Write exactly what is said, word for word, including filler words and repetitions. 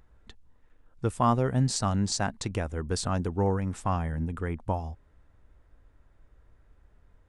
The father and son sat together beside the roaring fire in the great ball.